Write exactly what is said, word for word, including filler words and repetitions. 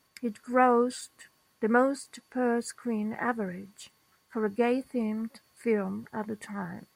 It grossed the most per screen average for a gay-themed film at the time.